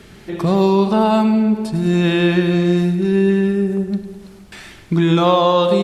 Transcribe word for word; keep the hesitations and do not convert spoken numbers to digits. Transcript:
Coram te, gloria